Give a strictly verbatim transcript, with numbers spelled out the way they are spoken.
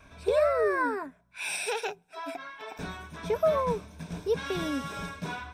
Yeah! Yoo-hoo! Yippee!